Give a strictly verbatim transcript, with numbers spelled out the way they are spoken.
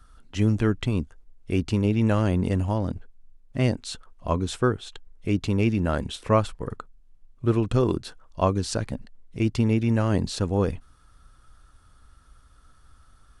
June thirteenth, eighteen eighty-nine in Holland. Ants, August first, eighteen eighty-nine, Strasbourg. Little toads, August second, eighteen eighty-nine, Savoy.